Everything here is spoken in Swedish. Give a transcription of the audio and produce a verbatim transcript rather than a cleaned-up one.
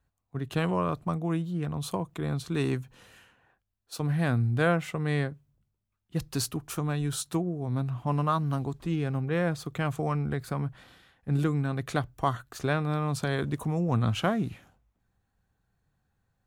Och det kan ju vara att man går igenom saker i ens liv som händer som är jättestort för mig just då. Men har någon annan gått igenom det så kan jag få en, liksom, en lugnande klapp på axeln när de säger det kommer ordna sig.